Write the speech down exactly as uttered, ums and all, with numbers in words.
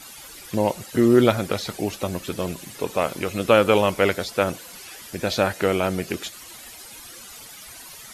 No kyllähän tässä kustannukset on, tota, jos nyt ajatellaan pelkästään mitä sähköön lämmitykset